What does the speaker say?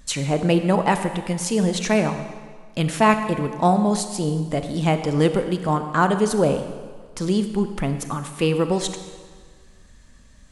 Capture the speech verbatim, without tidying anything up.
Sir had made no effort to conceal his trail. In fact, it would almost seem that he had deliberately gone out of his way to leave boot prints on favorable streets.